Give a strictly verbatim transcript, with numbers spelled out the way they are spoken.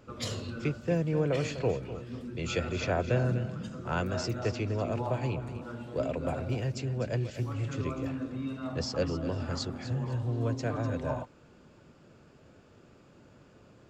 في الثاني والعشرون من شهر شعبان عام ستة وأربعين وأربعمائة وألف هجرية. نسأل الله سبحانه وتعالى